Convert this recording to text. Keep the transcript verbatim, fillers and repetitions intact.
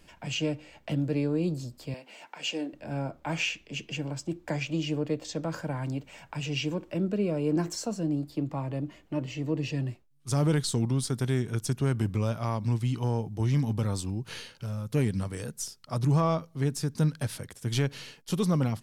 a že embryo je dítě a že, až, že vlastně každý život je třeba chránit a že život embrya je nadsazený tím pádem nad život ženy. V závěrech soudu se tedy cituje Bible a mluví o božím obrazu. To je jedna věc. A druhá věc je ten efekt. Takže co to znamená v